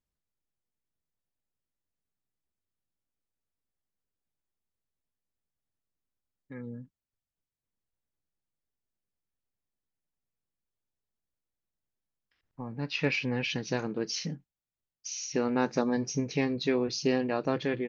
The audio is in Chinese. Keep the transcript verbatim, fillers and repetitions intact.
嗯哦，那确实能省下很多钱。行，那咱们今天就先聊到这里。